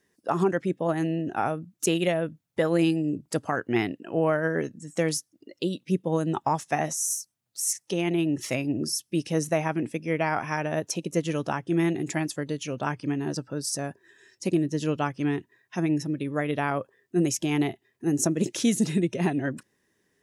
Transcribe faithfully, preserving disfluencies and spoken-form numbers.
one hundred people in a data billing department, or there's eight people in the office scanning things because they haven't figured out how to take a digital document and transfer a digital document, as opposed to taking a digital document, having somebody write it out, then they scan it, and then somebody keys it in again. Or